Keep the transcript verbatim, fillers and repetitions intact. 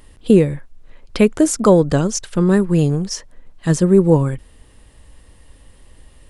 Here, take this gold dust from my wings as a reward.